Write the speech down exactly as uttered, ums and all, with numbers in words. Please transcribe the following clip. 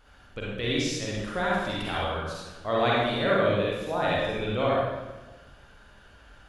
But base and crafty cowards are like the arrow that flieth in the dark.